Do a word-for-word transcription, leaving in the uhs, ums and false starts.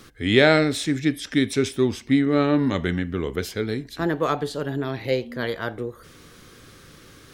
Já si vždycky cestou zpívám, aby mi bylo veselejc. A nebo abys odehnal hejkali a duch.